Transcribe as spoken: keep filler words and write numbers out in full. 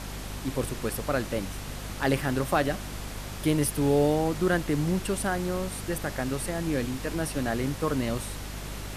y por supuesto para el tenis. Alejandro Falla, quien estuvo durante muchos años destacándose a nivel internacional en torneos